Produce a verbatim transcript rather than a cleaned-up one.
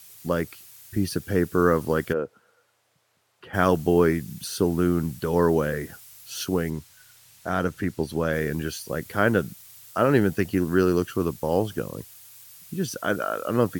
like piece of paper of like a cowboy saloon doorway swing out of people's way and just like kind of, I don't even think he really looks where the ball's going. He just, I, I don't know if he